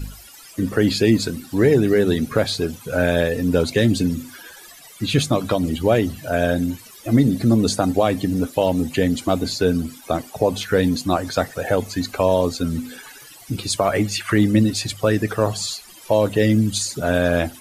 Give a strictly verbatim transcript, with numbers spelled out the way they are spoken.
in pre-season. Really, really impressive uh, in those games, and he's just not gone his way. And I mean, you can understand why, given the form of James Maddison. That quad strain's not exactly helped his cause, and I think it's about eighty-three minutes he's played across four games. Uh,